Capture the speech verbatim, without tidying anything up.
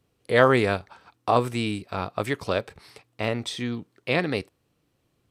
area of the uh, of your clip and to animate